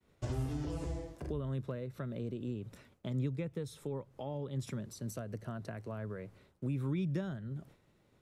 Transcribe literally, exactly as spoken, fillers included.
will only play from A to E. And you'll get this for all instruments inside the Kontakt library. We've redone